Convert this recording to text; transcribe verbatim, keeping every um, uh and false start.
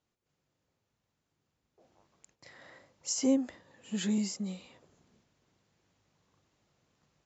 семь жизней